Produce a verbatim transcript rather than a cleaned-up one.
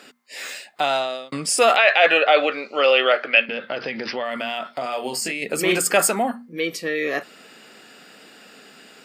Um, so I, I, don't, I wouldn't really recommend it, I think is where I'm at. Uh, we'll see as me, we discuss it more. Me too.